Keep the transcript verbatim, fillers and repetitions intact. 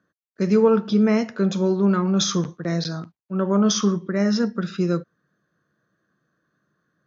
Que diu el Quimet que ens vol donar una sorpresa, una bona sorpresa per fi de curs.